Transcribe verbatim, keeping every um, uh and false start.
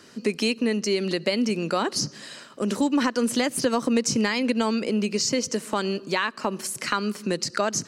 begegnen dem lebendigen Gott. Und Ruben hat uns letzte Woche mit hineingenommen in die Geschichte von Jakobs Kampf mit Gott.